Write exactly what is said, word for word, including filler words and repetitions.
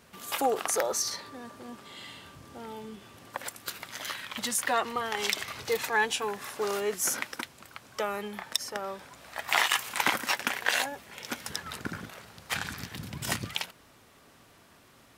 full exhaust. um, I just got my differential fluids done, so